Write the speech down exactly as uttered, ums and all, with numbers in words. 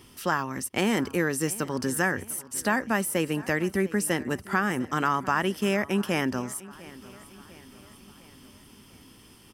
flowers, and irresistible desserts. Start by saving thirty-three percent with Prime on all body care and candles.